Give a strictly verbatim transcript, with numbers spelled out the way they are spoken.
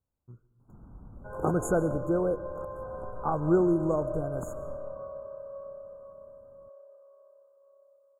I'm excited to do it. I really love Dennis.